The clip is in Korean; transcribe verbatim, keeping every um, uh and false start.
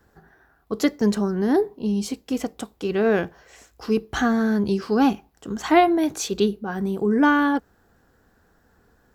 어쨌든 저는 이 식기세척기를 구입한 이후에 좀 삶의 질이 많이 올라